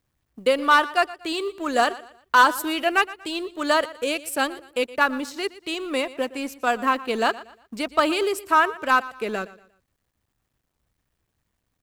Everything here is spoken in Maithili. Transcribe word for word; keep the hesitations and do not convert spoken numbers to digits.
डेनमार्कक तीन पुलर आ स्वीडनक तीन पुलर एक सङ्ग एकटा मिश्रित टीममे प्रतिस्पर्धा कयलक जे पहिल स्थान प्राप्त कयलक।